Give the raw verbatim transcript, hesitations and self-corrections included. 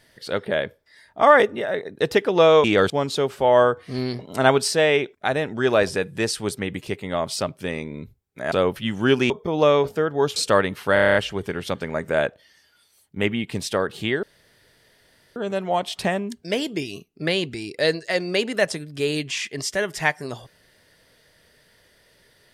Okay. All right. Yeah, Atikalo are one so far. Mm. And I would say I didn't realize that this was maybe kicking off something. So if you really below third worst, starting fresh with it or something like that, maybe you can start here and then watch ten. Maybe, maybe. And and maybe that's a good gauge. Instead of tackling the whole